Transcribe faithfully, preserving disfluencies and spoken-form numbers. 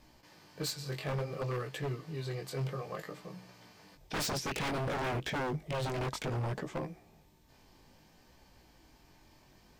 This is the Canon L R O two using its internal microphone. This is the Canon L R O two using an external microphone.